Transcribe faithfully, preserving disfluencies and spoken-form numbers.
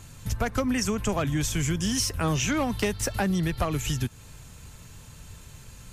Pas comme les autres aura lieu ce jeudi, un jeu enquête animé par l'office de